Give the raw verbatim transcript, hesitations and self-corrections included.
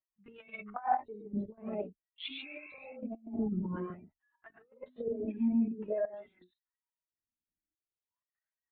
being crafted in his way, shaped in his mind, and lifted in his judges.